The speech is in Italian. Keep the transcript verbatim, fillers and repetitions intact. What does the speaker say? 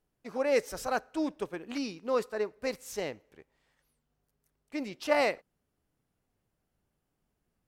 sicurezza, sarà tutto per lì, noi staremo per sempre. Quindi c'è